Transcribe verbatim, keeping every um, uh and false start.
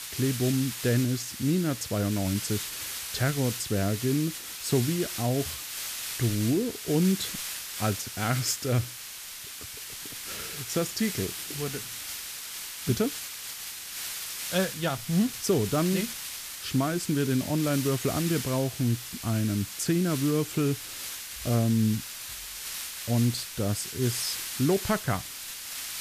Klebum, Dennis, Nina zweiundneunzig, Terrorzwergin sowie auch du und als erster Sastikel. Wurde. Bitte? Äh, ja. Mhm. So, dann nee. schmeißen wir den Online-Würfel an. Wir brauchen einen Zehner-Würfel. Ähm, und das ist Lopaka.